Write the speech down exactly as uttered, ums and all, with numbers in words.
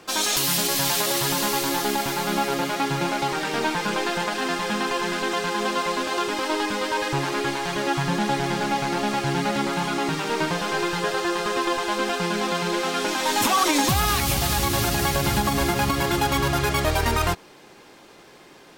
Pony Rock!